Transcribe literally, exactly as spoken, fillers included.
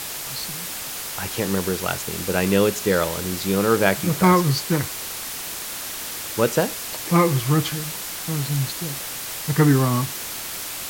I can't remember his last name, but I know it's Daryl, and he's the owner of Vacuum Fest. I thought it was Dick. What's that? I thought it was Richard. That was in his Dick. I could be wrong.